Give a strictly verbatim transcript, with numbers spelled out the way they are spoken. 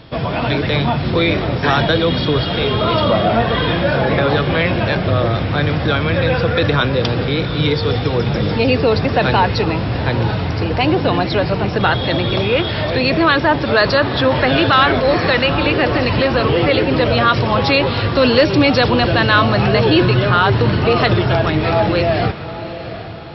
देखते हैं कोई ज़्यादा लोग सोचते हैं इस बारे में। डेवलपमेंट, अनएम्प्लॉयमेंट, इन सब पे ध्यान देना चाहिए, ये सोच के वोट करें, यही सोच के सरकार चुने। हाँ जी जी, थैंक यू सो मच रजत हमसे बात करने के लिए। तो ये थे हमारे साथ रजत, जो पहली बार वोट करने के लिए घर से निकले ज़रूर थे, लेकिन जब यहाँ पहुँचे तो लिस्ट में जब उन्हें अपना नाम नहीं दिखा तो बेहद डिसअपॉइंटेड हुए।